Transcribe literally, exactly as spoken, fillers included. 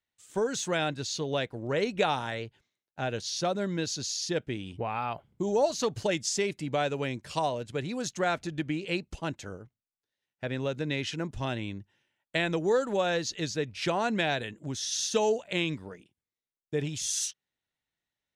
first round to select Ray Guy out of Southern Mississippi. Wow. Who also played safety, by the way, in college, but he was drafted to be a punter, having led the nation in punting. And the word was is that John Madden was so angry that he